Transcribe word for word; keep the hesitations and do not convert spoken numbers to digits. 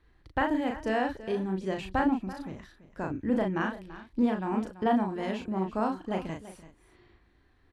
Pas de réacteur et il n'envisage pas d'en construire, comme le Danemark, l'Irlande, la Norvège ou encore la Grèce.